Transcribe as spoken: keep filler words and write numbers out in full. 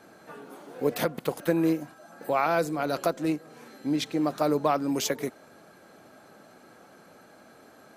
وتحب تقتلني وعازم على قتلي، مش كما قالوا بعض المشككين.